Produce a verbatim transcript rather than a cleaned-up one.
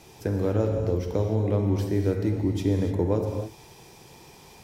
Zen gara dauzkagun lan guztietatik gutxieneko bat?